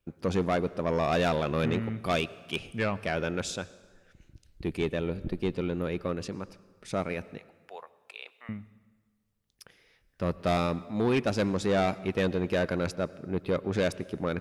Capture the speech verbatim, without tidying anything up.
tosi vaikuttavalla ajalla noin mm. niin kuin kaikki Joo. käytännössä tykitellyt, tykitellyt nuo ikonisimmat sarjat niin kuin purkkiin. Mm. Tota, muita semmoisia, itse on tietenkin aikana sitä nyt jo useastikin mainittu